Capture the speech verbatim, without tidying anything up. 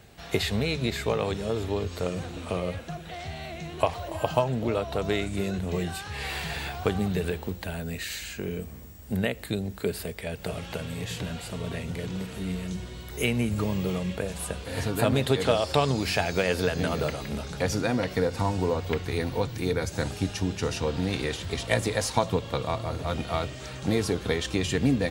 És mégis valahogy az volt a, a, a, a hangulat a végén, hogy, hogy mindezek után is nekünk össze kell tartani, és nem szabad engedni, hogy ilyen. Én így gondolom, persze. Szóval, mint hogyha a tanulsága ez lenne a darabnak. Ez az emelkedett hangulatot én ott éreztem kicsúcsosodni, és, és ez, ez hatott a, a, a, a nézőkre is később. Minden